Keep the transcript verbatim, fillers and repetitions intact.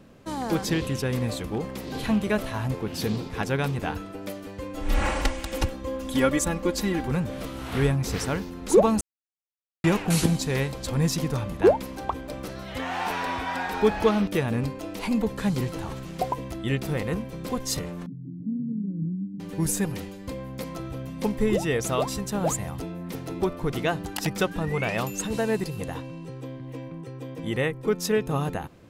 꽃을 디자인해주고 향기가 다한 꽃은 가져갑니다. 기업이 산 꽃의 일부는 요양시설, 소방, 기업 공동체에 전해지기도 합니다. 꽃과 함께하는 행복한 일터. 일터에는 꽃을, 웃음을. 홈페이지에서 신청하세요. 꽃코디가 직접 방문하여 상담해드립니다. 일에 꽃을 더하다.